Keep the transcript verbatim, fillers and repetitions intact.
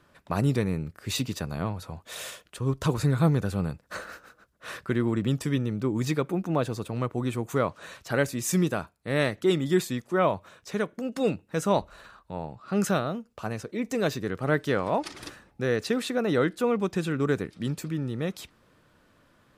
많이 되는 그 시기잖아요. 그래서 좋다고 생각합니다, 저는. 그리고 우리 민투비님도 의지가 뿜뿜하셔서 정말 보기 좋고요. 잘할 수 있습니다. 예, 게임 이길 수 있고요. 체력 뿜뿜 해서 어, 항상 반에서 일 등 하시기를 바랄게요. 네, 체육 시간에 열정을 보태줄 노래들 민투비님의 기...